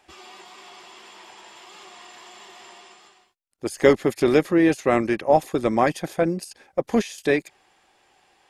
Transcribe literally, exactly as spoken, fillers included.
The scope of delivery is rounded off with a mitre fence, a push stick,